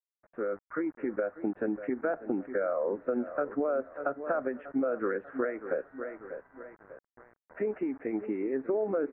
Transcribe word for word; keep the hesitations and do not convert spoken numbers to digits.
of prepubescent and pubescent girls and, at worst, a savage, murderous rapist. Pinky Pinky is almost